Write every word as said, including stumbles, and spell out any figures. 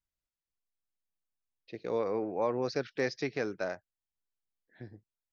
ठीक है, और और वो सिर्फ टेस्ट ही खेलता है।